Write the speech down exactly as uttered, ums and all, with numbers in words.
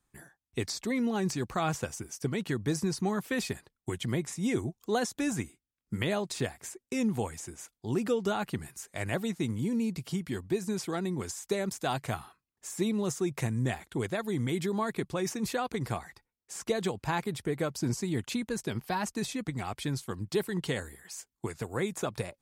It streamlines your processes to make your business more efficient, which makes you less busy. Mail checks, invoices, legal documents, and everything you need to keep your business running with Stamps dot com. Seamlessly connect with every major marketplace and shopping cart. Schedule package pickups and see your cheapest and fastest shipping options from different carriers, with rates up to